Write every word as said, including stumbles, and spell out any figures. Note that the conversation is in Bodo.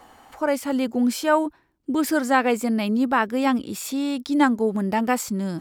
फरायसालि गंसेयाव बोसोर जागायजेन्नायनि बागै आं एसे गिनांगौ मोनदांगासिनो।